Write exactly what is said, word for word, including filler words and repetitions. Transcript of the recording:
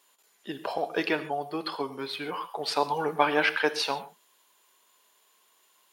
Il prend également d'autres mesures concernant le mariage chrétien.